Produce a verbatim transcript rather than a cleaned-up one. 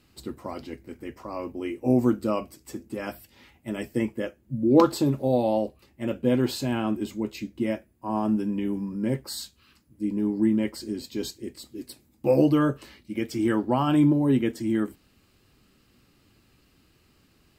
project that they probably overdubbed to death. And I think that warts and all and a better sound is what you get on the new mix. The new remix is just, it's it's bolder. You get to hear Ronnie more. You get to hear